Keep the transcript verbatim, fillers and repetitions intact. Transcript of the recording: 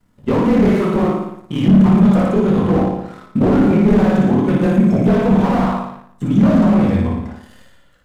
여기에 대해서도 이 윤방문자 쪽에서도 뭘 공개해야 할지 모르겠는데 공개할 좀 하라. 지금 이런 상황이 된 겁니다.